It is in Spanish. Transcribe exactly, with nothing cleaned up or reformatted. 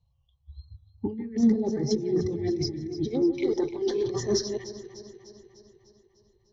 Una vez que la presión del agua disminuye, el tapón regresa a su lugar.